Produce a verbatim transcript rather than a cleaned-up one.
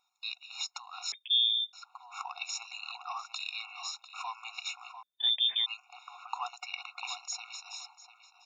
for management, quality education services.